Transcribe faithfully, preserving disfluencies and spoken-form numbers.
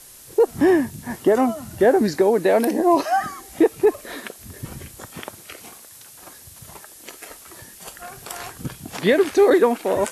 Get him, get him, he's going down the hill. Get him, Tori, don't fall.